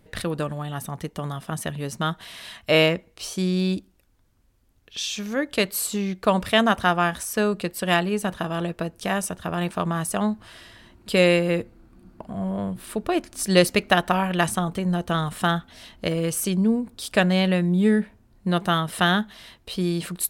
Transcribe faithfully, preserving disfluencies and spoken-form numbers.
près ou de loin la santé de ton enfant, sérieusement. Euh, puis, je veux que tu comprennes à travers ça ou que tu réalises à travers le podcast, à travers l'information, que on faut pas être le spectateur de la santé de notre enfant. Euh, c'est nous qui connaissons le mieux notre enfant, puis il faut que tu